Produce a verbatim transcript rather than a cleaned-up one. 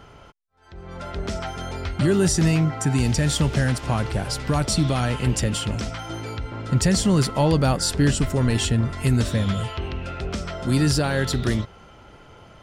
You're listening to the Intentional Parents Podcast, brought to you by Intentional. Intentional is all about spiritual formation in the family. We desire to bring